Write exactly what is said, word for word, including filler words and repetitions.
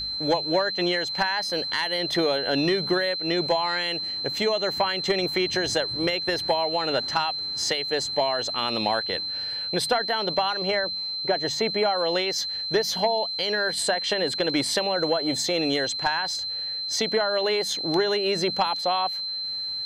what worked in years past and add into a, a new grip, new bar end, a few other fine-tuning features that make this bar one of the top safest bars on the market. I'm going to start down the bottom here. You've got your C P R release. This whole inner section is going to be similar to what you've seen in years past. C P R release, really easy, pops off.